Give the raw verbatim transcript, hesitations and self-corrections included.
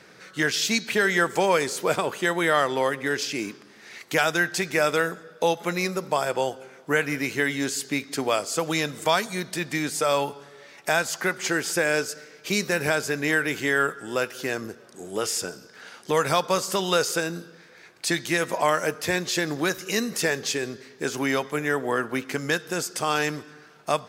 Your sheep hear your voice. Well, here we are, Lord, your sheep, gathered together, opening the Bible, ready to hear you speak to us. So we invite you to do so. As Scripture says, he that has an ear to hear, let him listen. Lord, help us to listen, to give our attention with intention as we open your word. We commit this time of